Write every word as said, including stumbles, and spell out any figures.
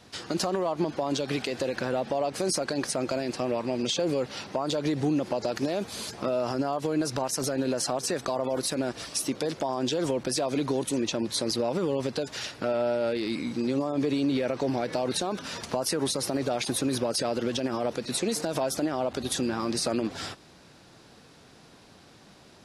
Ընդհանուր առմամբ պահանջագրի կետերը կհրապարակվեն, սակայն կցանկանայի ընդհանուր առմամբ նշել, որ պահանջագրի բուն նպատակն է հնարավորինս բարձրաձայնել այս հարցը եւ կառավարությանը ստիպել պահանջել, որպեսզի ավելի գործուն միջամտությամբ զբաղվի, որովհետեւ նոյեմբերի ինը երակոմ հայտարարությամբ բացի Ռուսաստանի Դաշնությունից, բացի Ադրբեջանի Հանրապետությունից, նաեւ Հայաստանի Հանրապետությունն է հանդիսանում